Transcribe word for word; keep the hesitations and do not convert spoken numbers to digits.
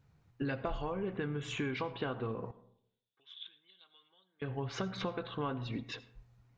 La parole est à Monsieur Jean-Pierre Door, pour soutenir l'amendement numéro cinq cent quatre-vingt-dix-huit.